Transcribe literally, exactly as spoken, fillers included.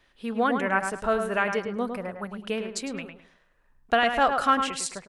He wondered, I suppose, that I didn't look at it when he gave it to me. But I felt conscious